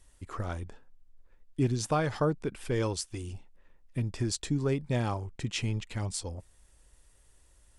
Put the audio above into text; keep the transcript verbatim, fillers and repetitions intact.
he cried. "It is thy heart that fails thee, and 'tis too late now to change counsel."